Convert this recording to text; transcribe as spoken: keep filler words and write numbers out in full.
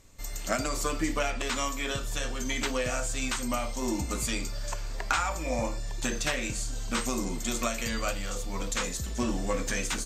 I know some people out there gonna get upset with me the way I season my food, but see, I want to taste the food just like everybody else want to taste the food, want to taste the